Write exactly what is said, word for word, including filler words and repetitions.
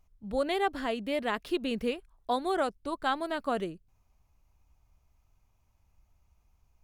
বোনেরা ভাইদের রাখি বেঁধে অমরত্ব কামনা করে।